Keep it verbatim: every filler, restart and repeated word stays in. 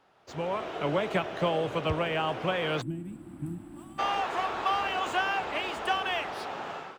It's more a wake-up call for the Real players, maybe.